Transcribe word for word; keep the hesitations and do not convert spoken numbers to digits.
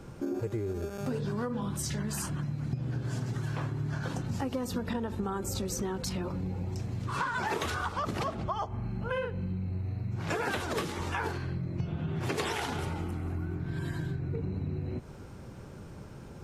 Aduh. But you're monsters. I guess we're kind of monsters now, too.